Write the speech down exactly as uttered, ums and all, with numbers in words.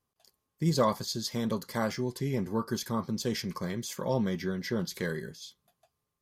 These offices handled casualty and workers' compensation claims for all major insurance carriers.